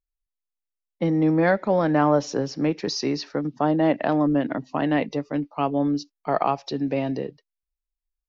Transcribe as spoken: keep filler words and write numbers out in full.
In numerical analysis, matrices from finite element or finite difference problems are often banded.